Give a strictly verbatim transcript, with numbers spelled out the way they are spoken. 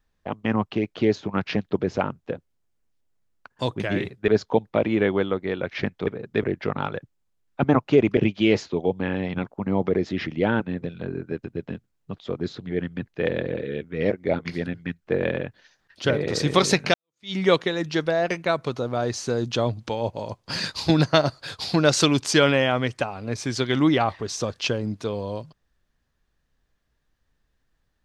a meno che chiesto un accento pesante. Ok, Quindi deve scomparire quello che è l'accento de- del regionale. A meno che ri- richiesto, come in alcune opere siciliane, del- de- de- de- de- non so, adesso mi viene in mente Verga, mi viene in mente... certo, se fosse eh, caro figlio che legge Verga poteva essere già un po' una, una soluzione a metà, nel senso che lui ha questo accento.